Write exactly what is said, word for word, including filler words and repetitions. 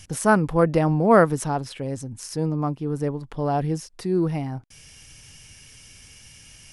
The sun poured down more of his hottest rays, and soon the monkey was able to pull out his two hands.